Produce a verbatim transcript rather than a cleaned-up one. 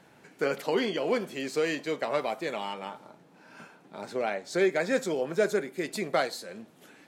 的投影有问题，所以就赶快把电脑拿拿出来。所以感谢主，我们在这里可以敬拜神。